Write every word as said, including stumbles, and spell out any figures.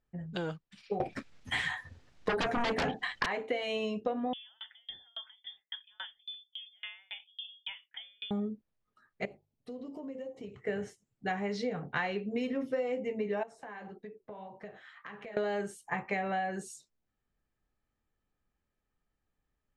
Ah. Pouca pimenta. Aí tem pamonha. É tudo comida típicas da região. Aí milho verde, milho assado, pipoca, aquelas, aquelas